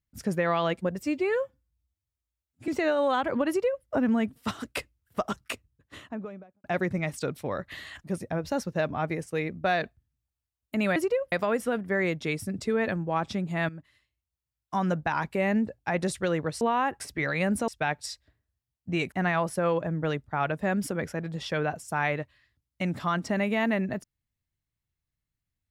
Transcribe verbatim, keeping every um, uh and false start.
It's because they were all like, what does he do? Can you say that a little louder? What does he do? And I'm like, fuck, fuck. I'm going back on everything I stood for because I'm obsessed with him, obviously. But anyway, what does he do? I've always lived very adjacent to it, and watching him on the back end, I just really respect a lot, experience, respect the, and I also am really proud of him. So I'm excited to show that side in content again. And it's